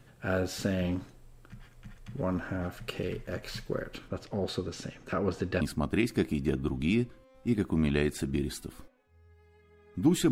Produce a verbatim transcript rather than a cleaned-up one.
as saying one half k x squared. That's also the same. That was the definition. Смотреть, как едят другие и как умиляется Берестов. Дуся